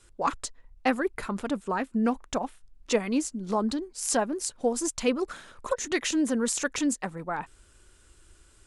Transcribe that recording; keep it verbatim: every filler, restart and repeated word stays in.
What? Every comfort of life knocked off? Journeys, London, servants, horses, table, contradictions and restrictions everywhere.